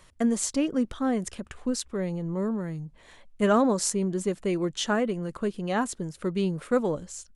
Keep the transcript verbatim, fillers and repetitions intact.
and the stately pines kept whispering and murmuring. It almost seemed as if they were chiding the quaking aspens for being frivolous.